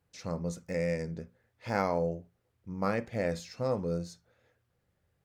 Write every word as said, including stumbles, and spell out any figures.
traumas and how my past traumas